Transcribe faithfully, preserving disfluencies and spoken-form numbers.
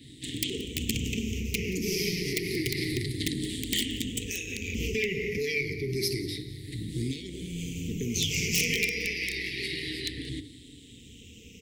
distance.